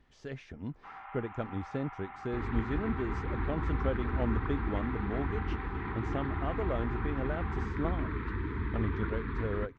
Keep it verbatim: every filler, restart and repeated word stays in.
session, Credit Company Centric says New Zealanders are concentrating on the big one, the mortgage, and some other loans are being allowed to slide. Managing Director